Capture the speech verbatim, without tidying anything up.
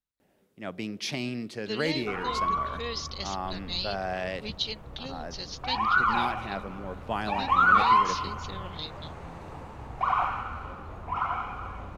you know, being chained to the, the radiator somewhere. Um, but which uh, you could not have a more violent and manipulative.